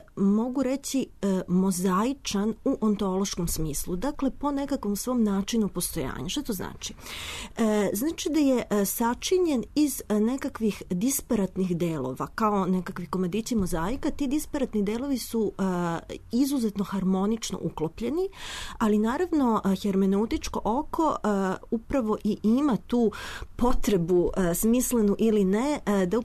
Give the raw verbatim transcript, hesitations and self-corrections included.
mogu reći, e, mozaičan u ontološkom smislu, dakle po nekakvom svom načinu postojanja. Što to znači? E, znači da je e, sačinjen iz e, nekakvih disparatnih delova, kao nekakvi komadići mozaika. Ti disparatni delovi su e, izuzetno harmonično uklopljeni, ali naravno e, hermeneutičko oko e, upravo i ima tu potrebu e, smislenu ili ne, e, da